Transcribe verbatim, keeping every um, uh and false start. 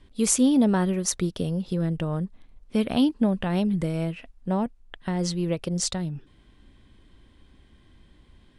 You see, in a manner of speaking, he went on, there ain't no time there, not as we reckons time.